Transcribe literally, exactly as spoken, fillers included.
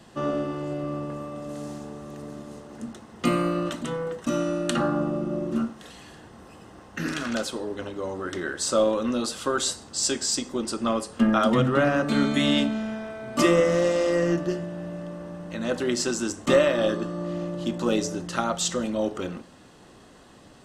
And that's what we're going to go over here. So in those first six sequence of notes, I would rather be dead. And after he says this dead, he plays the top string open.